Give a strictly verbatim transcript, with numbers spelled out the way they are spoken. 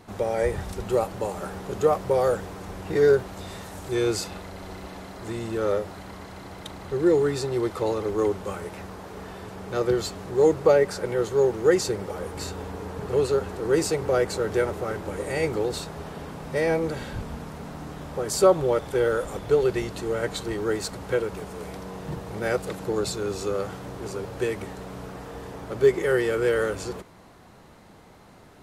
by the drop bar. The drop bar here is the, uh, the real reason you would call it a road bike. Now there's road bikes and there's road racing bikes. Those are, the racing bikes are identified by angles and by somewhat their ability to actually race competitively. And that, of course, is, uh, is a big, a big area there.